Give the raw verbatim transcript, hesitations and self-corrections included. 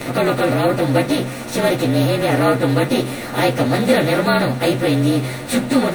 ఒకనొకరు రావటం బట్టి చివరికి నెహెమ్యా రావటం బట్టి ఆ యొక్క మందిర నిర్మాణం అయిపోయింది. చుట్టూ